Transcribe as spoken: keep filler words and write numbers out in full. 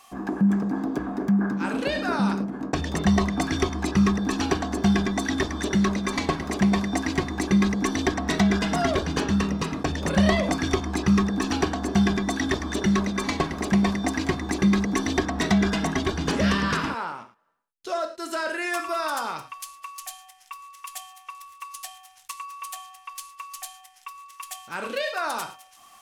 Arriba! Todos arriba! Arriba!